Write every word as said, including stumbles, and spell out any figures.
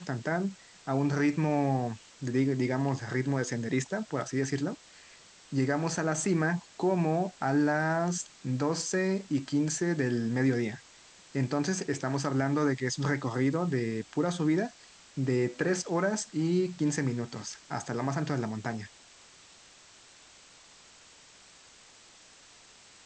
tan tan, a un ritmo, di- digamos, ritmo de senderista, por así decirlo. Llegamos a la cima como a las doce y quince del mediodía. Entonces estamos hablando de que es un recorrido de pura subida de tres horas y quince minutos hasta lo más alto de la montaña.